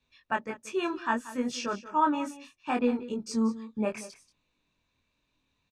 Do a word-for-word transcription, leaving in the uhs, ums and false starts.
but the team has since showed promise heading into next